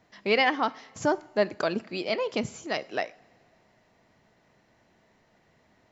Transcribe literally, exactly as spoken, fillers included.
Okay, then how so the got liquid and then you can see like like